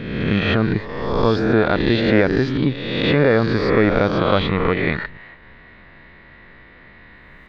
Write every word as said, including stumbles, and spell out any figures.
Polscy artyści i artystki sięgający w swojej pracy właśnie po dźwięk.